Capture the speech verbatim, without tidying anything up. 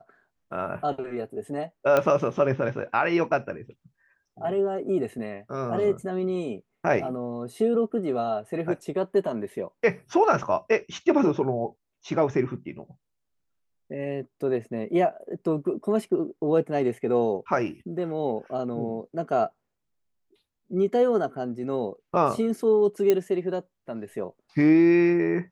あるやつですね。あ、そうそう、それそれそれ。あれ良かったです。あれがいいですね。うん、あれ、ちなみに、はい、あの収録時はセリフ違ってたんですよ。はい、え、そうなんですか？え、知ってます？その違うセリフっていうの？えー、っとですね、いや、えっと、詳しく覚えてないですけど、はい、でも、あの、うん、なんか、似たような感じの真相を告げるセリフだったんですよ。へー。